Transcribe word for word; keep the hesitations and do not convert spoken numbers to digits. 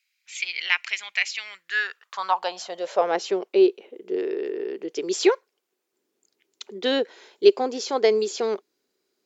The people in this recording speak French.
c'est la présentation de ton organisme de formation et de, de tes missions. Deux, les conditions d'admission